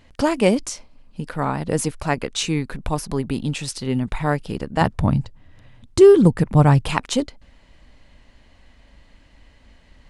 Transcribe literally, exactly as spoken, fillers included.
"Claggett," he cried, as if Claggett Chew could possibly be interested in a parakeet at that point, "do look at what I captured."